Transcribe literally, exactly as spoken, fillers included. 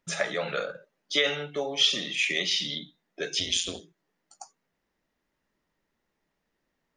采用了监督式学习的技术。